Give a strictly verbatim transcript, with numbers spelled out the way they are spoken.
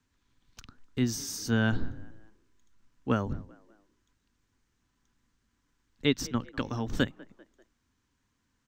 is, uh, well, it's not got the whole thing.